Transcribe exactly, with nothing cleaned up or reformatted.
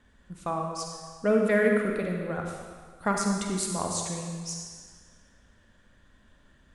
Falls, road very crooked and rough, crossing two small streams.